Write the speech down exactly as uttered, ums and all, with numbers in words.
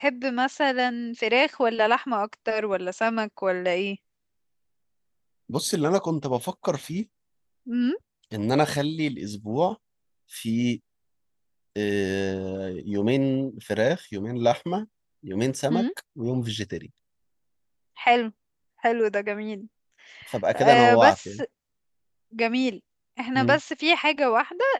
تحب مثلا فراخ ولا لحمة اكتر ولا سمك ولا ايه؟ بص، اللي انا كنت بفكر فيه امم. ان انا اخلي الاسبوع في آه، يومين فراخ، يومين لحمة، يومين امم. سمك، ويوم فيجيتيري. حلو. حلو ده جميل. فابقى كده آه نوعت بس يعني. جميل. احنا مم. بس في حاجة واحدة.